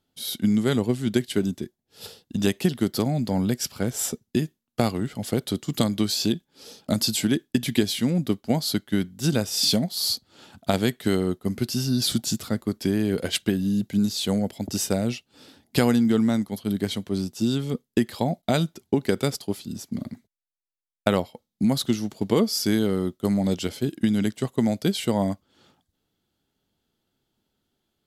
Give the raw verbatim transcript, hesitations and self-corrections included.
une nouvelle revue d'actualité. Il y a quelque temps, dans l'Express est paru en fait tout un dossier intitulé « Éducation, de points, ce que dit la science » avec euh, comme petit sous-titre à côté H P I, punition, apprentissage, Caroline Goldman contre éducation positive, écran, halte au catastrophisme. Alors, moi ce que je vous propose, c'est, euh, comme on a déjà fait, une lecture commentée sur un,